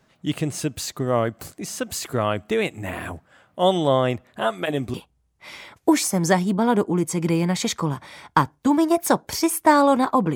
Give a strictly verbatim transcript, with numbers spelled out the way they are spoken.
You can subscribe. Please subscribe. Do it now. Online at Men in Blue. Už jsem zahýbala do ulice, kde je naše škola. A tu mi něco přistálo na oblič.